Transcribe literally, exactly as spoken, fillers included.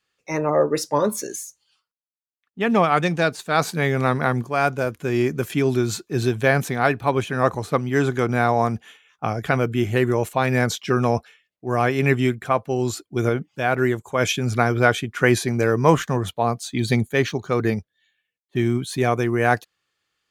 and our responses. Yeah, no, I think that's fascinating, and I'm I'm glad that the the field is is advancing. I published an article some years ago now on uh, kind of a behavioral finance journal where I interviewed couples with a battery of questions, and I was actually tracing their emotional response using facial coding to see how they react.